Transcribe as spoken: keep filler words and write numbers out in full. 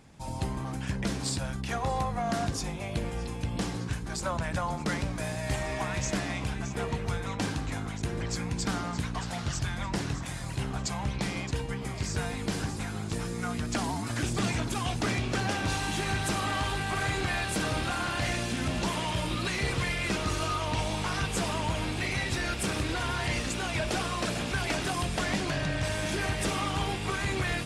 Insecurity, cause no, they don't bring me. Why say I never will? Cause every two times I hold it still. I don't need for you to say, no you don't, cause no you don't bring me. You don't bring me to life. You won't leave me alone. I don't need you tonight, cause no you don't, no you don't bring me. You don't bring me